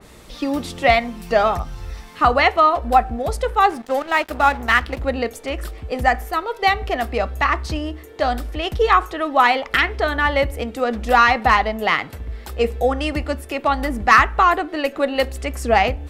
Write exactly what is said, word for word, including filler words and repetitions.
Huge trend, duh. However, what most of us don't like about matte liquid lipsticks is that some of them can appear patchy, turn flaky after a while and turn our lips into a dry, barren land. If only we could skip on this bad part of the liquid lipsticks, right?